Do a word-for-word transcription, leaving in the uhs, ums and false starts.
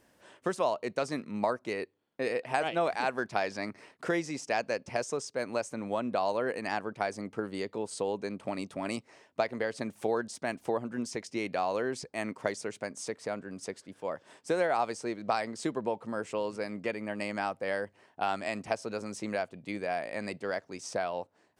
First of all, it doesn't market. It has right. no advertising. Crazy stat that Tesla spent less than one dollar in advertising per vehicle sold in twenty twenty. By comparison, Ford spent four hundred sixty-eight dollars and Chrysler spent six hundred sixty-four dollars. So they're obviously buying Super Bowl commercials and getting their name out there. Um, and Tesla doesn't seem to have to do that, and they directly sell